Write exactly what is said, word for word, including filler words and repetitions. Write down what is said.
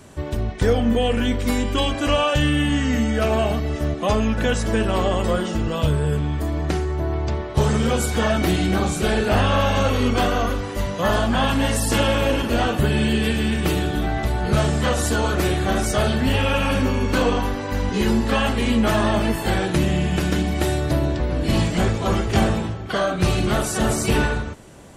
Que un borriquito traía al que esperaba Israel. Por los caminos del alba, amanecer de abril, blancas orejas al viento y un caminar feliz. Dime por qué caminas así.